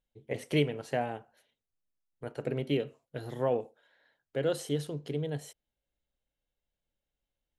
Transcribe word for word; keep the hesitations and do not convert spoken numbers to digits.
Es crimen, o sea, no está permitido, es robo. Pero si es un crimen así,